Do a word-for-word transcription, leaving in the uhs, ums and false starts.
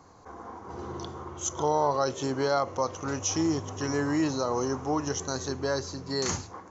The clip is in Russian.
скоро тебя подключи к телевизору и будешь на себя сидеть